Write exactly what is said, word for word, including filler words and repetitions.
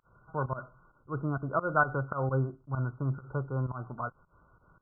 for, but looking at the other guys that fell late when the Saints were picking, like about